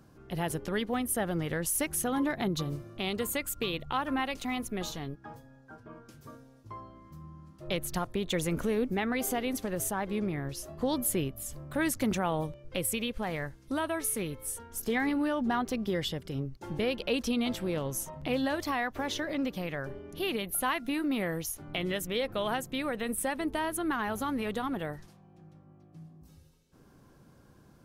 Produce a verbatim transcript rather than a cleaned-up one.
It has a three point seven liter six-cylinder engine and a six-speed automatic transmission. Its top features include memory settings for the side view mirrors, cooled seats, cruise control, a C D player, leather seats, steering wheel mounted gear shifting, big eighteen inch wheels, a low tire pressure indicator, heated side view mirrors, and this vehicle has fewer than seven thousand miles on the odometer.